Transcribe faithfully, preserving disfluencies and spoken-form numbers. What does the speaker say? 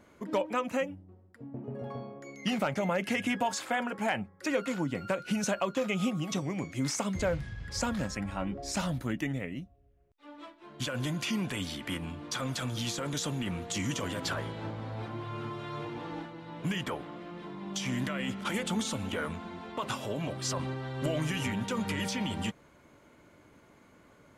各啱聽。煙凡購買 K K Box Family Plan， 即有機會贏得獻世偶張敬軒演唱會門票三張，三人成行，三倍驚喜。人應天地而變，層層而上嘅信念主宰一切。呢度廚藝係一種信仰，不可無心。黃月園將幾千年月